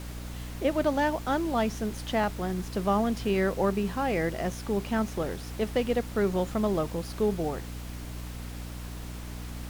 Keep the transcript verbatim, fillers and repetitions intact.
It would allow unlicensed chaplains to volunteer or be hired as school counselors if they get approval from a local school board.